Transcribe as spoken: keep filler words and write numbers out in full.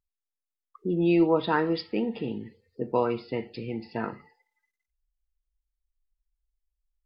He knew what I was thinking, the boy said to himself.